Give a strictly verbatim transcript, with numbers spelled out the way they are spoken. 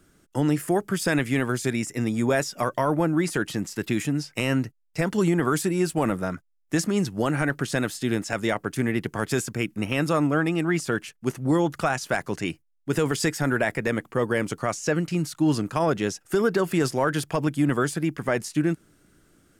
Only four percent of universities in the U S are R one research institutions, and Temple University is one of them. This means one hundred percent of students have the opportunity to participate in hands-on learning and research with world-class faculty. With over six hundred academic programs across seventeen schools and colleges, Philadelphia's largest public university provides students